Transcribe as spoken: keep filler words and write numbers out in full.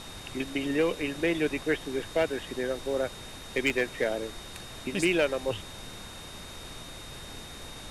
il, miglio, il meglio di queste due squadre si deve ancora evidenziare. Il Milan ha mostrato